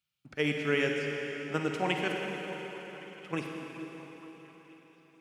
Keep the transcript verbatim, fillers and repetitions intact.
Patriots. And then the twenty-fifth, twenty